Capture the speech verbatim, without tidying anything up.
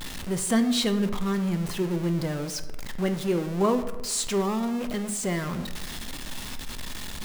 The sun shone upon him through the windows when he awoke strong and sound.